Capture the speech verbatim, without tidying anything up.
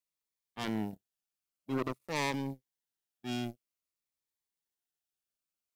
and they would form the